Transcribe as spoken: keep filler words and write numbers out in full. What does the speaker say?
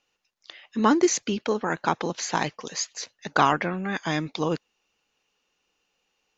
Among these people were a couple of cyclists, a gardener I employed